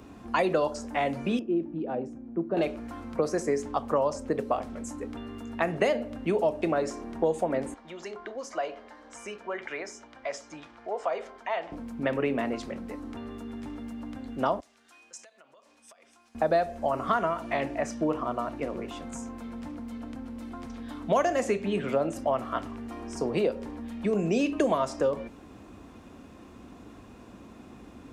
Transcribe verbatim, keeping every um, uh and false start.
I docs and B A P Is to connect processes across the departments. And then you optimize performance using tools like S Q L Trace, S T O five and memory management. Now, step number five, ABAP on HANA and S four HANA innovations. Modern S A P runs on HANA. So here, you need to master